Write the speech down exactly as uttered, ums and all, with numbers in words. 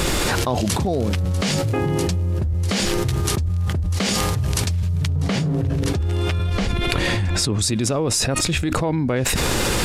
Uncle Corn. So sieht es aus. Herzlich willkommen bei